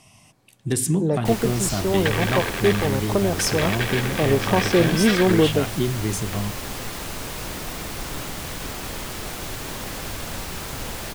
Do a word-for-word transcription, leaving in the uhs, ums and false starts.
La compétition est remportée pour la première fois par le Français Louison Baudin.